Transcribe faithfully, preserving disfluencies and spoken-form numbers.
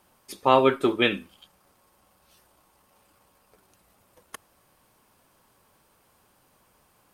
It's power to win.